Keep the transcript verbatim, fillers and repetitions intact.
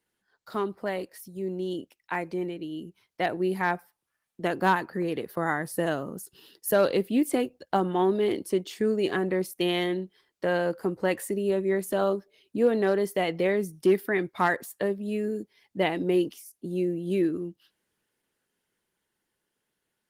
complex, unique identity that we have, that God created for ourselves. So if you take a moment to truly understand the complexity of yourself, you will notice that there's different parts of you that makes you you.